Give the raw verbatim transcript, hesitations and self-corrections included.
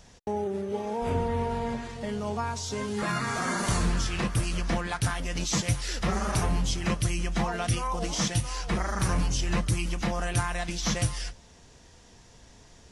Oh, oh, él lo va a hacer nada. Si lo pillo por la calle dice, brum, si lo pillo por la disco dice, brum, si lo pillo por el área dice.